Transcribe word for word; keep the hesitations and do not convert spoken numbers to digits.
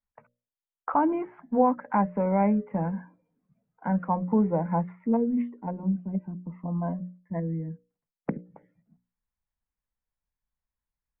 Connie's work as a writer and composer has flourished alongside her performance career.